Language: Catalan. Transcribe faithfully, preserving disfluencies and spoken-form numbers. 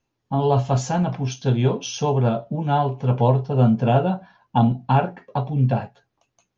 En la façana posterior s'obre una altra porta d'entrada amb arc apuntat.